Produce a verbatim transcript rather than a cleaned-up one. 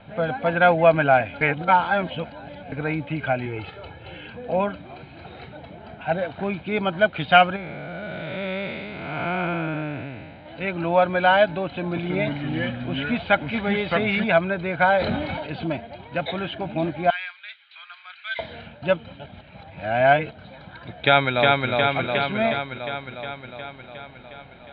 पजरा हुआ मिला है, दिख रही थी खाली वही। और अरे कोई के मतलब खिसावरे एक लोअर मिला है, दो सिम मिली है, उसकी शक की वजह से ही हमने देखा है इसमें। जब पुलिस को फोन किया है हमने सौ नंबर पर, जब आया है क्या मिला क्या मिला क्या मिला क्या मिला क्या मिला क्या मिला क्या मिला